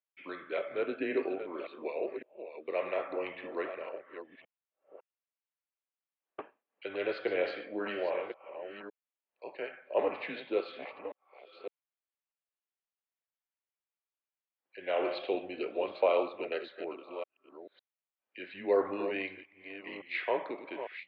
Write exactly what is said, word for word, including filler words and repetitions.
bring that metadata over as well, but I'm not going to right now. And then it's going to ask you, where do you want it? Okay, I'm going to choose destination. And now it's told me that one file has been exported. If you are moving a chunk of pictures